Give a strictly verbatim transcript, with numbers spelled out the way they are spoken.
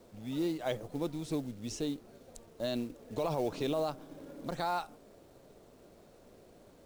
gudbiyay ay xukuumaddu u soo gudbisay een golaha wakiilada marka